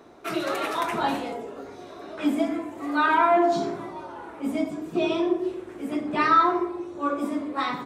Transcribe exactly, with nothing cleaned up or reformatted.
Is it large? Is it thin? Is it down? Or is it left?